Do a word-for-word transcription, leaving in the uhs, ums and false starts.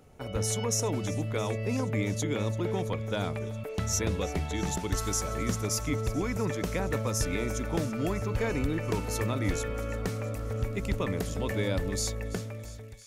Da sua saúde bucal em ambiente amplo e confortável, sendo atendidos por especialistas que cuidam de cada paciente com muito carinho e profissionalismo. Equipamentos modernos,